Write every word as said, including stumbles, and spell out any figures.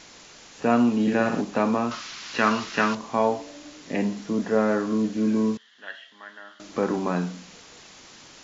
Sang Nila Utama, Chang Chang How, and Sudarajulu Lakshmana Perumal.